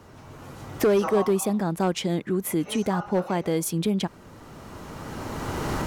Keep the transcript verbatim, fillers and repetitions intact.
作为一个对香港造成如此巨大破坏的行政长，